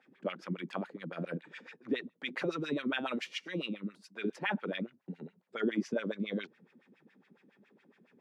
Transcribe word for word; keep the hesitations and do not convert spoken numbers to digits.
about somebody talking about it, that because of the amount of streams that it's happening, thirty-seven years